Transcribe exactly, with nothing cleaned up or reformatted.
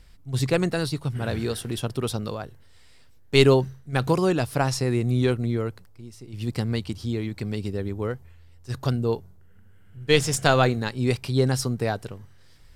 Musicalmente hablando, ese disco es maravilloso, lo hizo Arturo Sandoval. Pero me acuerdo de la frase de New York, New York, que dice, if you can make it here, you can make it everywhere. Entonces, cuando ves esta vaina y ves que llenas un teatro,